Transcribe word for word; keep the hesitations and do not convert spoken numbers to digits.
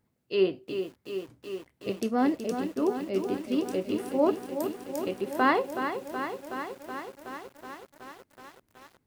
eight, eight, eight, eight, eighty-one, eighty-two, eighty-three, eighty-four, eighty-five,